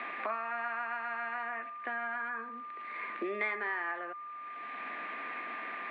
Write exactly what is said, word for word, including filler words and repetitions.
pártán nem állva.